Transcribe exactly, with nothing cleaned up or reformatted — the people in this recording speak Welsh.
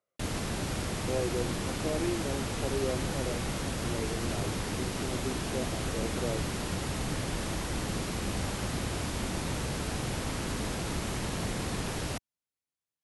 Roedd yn actori mewn chwaraeon eraill yn ei wneud sy'n canolbwyntio ar bêl-droed.